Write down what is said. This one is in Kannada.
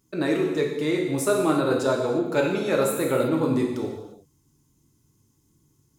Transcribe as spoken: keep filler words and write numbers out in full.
ನೈಋತ್ಯಕ್ಕೆ ಮುಸಲ್ಮಾನರ ಜಾಗವು ಕರ್ಣೀಯ ರಸ್ತೆಗಳನ್ನು ಹೊಂದಿತ್ತು.